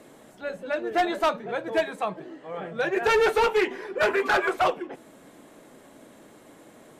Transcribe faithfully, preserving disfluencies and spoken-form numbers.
Let, let me tell you something. Let me tell you something. All right. Let me tell you something. Let me tell you something.